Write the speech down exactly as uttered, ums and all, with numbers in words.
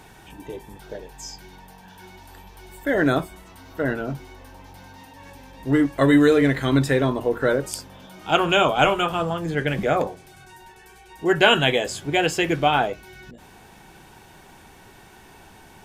and taking credits. Fair enough. Fair enough. Are we, are we really going to commentate on the whole credits? I don't know. I don't know how long these are going to go. We're done, I guess. We got to say goodbye.